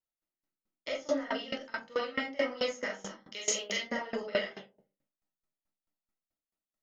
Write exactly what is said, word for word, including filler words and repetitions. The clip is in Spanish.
Es una vid actualmente muy escasa, que se intenta recuperar.